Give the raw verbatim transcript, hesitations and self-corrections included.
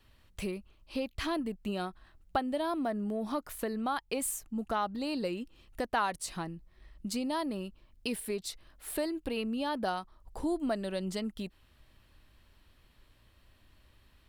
ਇੱਥੇ ਹੇਠਾਂ ਦਿੱਤੀਆਂ ਪੰਦਰਾਂ ਮਨਮੋਹਕ ਫਿਲਮਾਂ ਇਸ ਮੁਕਾਬਲੇ ਲਈ ਕਤਾਰ 'ਚ ਹਨ, ਜਿਨ੍ਹਾਂ ਨੇ ਇਫਿਜ ਫਿਲਮ ਪ੍ਰੇਮੀਆਂ ਦਾ ਖੂਬ ਮਨੋਰੰਜਨ ਕੀਤਾ।